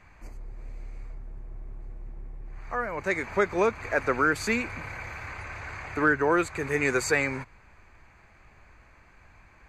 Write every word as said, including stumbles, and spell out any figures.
Alright, we'll take a quick look at the rear seat. The rear doors continue the same